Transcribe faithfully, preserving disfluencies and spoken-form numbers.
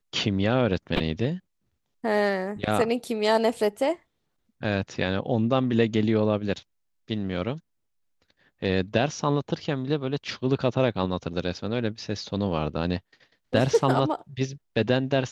Kimya öğretmeniydi. He, Ya senin kimya nefreti. evet, yani ondan bile geliyor olabilir. Bilmiyorum. E, ders anlatırken bile böyle çığlık atarak anlatırdı resmen. Öyle bir ses tonu vardı. Hani ders anlat Ama biz beden dersi